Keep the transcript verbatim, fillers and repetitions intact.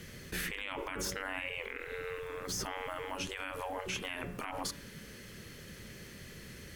W chwili obecnej są możliwe wyłącznie prawo